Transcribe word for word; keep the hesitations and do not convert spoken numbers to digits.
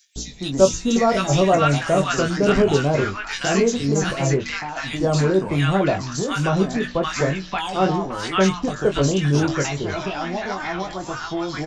तपशीलवार अहवालांचा संदर्भ देणारे अनेक लिंक आहेत, त्यामुळे तुम्हाला माहिती पटकन आणि संक्षिप्तपणे मिळू शकते.